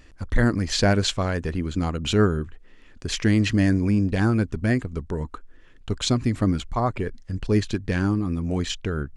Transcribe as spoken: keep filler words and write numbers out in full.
Apparently satisfied that he was not observed, the strange man leaned down at the bank of the brook, took something from his pocket, and placed it down on the moist dirt.